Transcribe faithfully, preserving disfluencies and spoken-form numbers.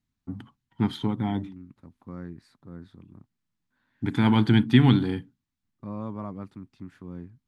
في نفس الوقت عادي. مم، طب كويس كويس والله. بتلعب التيمت تيم ولا ايه؟ اه بلعب التيمت تيم شوية.